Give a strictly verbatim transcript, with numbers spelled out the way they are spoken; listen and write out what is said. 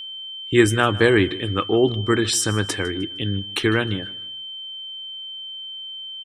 He is now buried in the Old British Cemetery in Kyrenia.